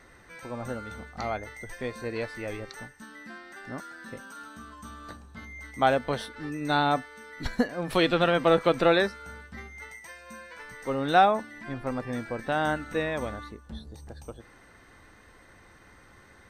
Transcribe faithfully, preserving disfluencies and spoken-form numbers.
Porque más de lo mismo. Ah, vale. Pues que sería así abierto. ¿No? Sí. Vale, pues una... un folleto enorme para los controles. Por un lado, información importante. Bueno, sí, pues estas cosas.